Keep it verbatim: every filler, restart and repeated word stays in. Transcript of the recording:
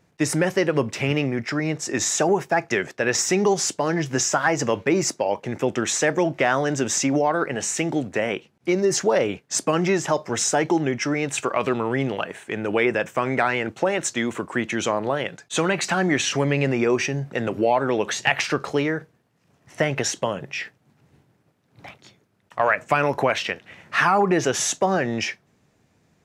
This method of obtaining nutrients is so effective that a single sponge the size of a baseball can filter several gallons of seawater in a single day. In this way, sponges help recycle nutrients for other marine life in the way that fungi and plants do for creatures on land. So next time you're swimming in the ocean and the water looks extra clear, thank a sponge. Thank you. All right, final question. How does a sponge